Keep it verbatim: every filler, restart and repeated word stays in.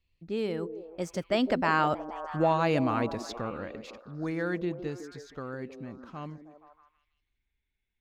do is to think about, why am I discouraged? Where did this discouragement come from?